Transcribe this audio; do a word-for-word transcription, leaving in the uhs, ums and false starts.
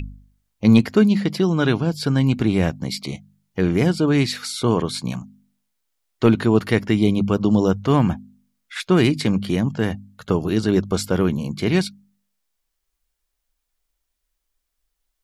Никто не хотел нарываться на неприятности, ввязываясь в ссору с ним. Только вот как-то я не подумал о том, что этим кем-то, кто вызовет посторонний интерес,